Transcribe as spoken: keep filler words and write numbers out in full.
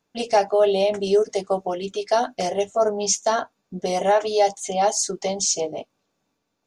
Errepublikako lehen bi urteko politika erreformista berrabiatzea zuten xede.